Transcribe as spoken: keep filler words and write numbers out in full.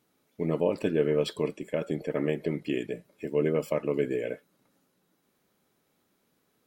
Una volta gli aveva scorticato interamente un piede, e voleva farlo vedere.